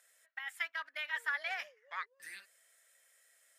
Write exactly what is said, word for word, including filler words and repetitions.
पैसे कब देगा साले?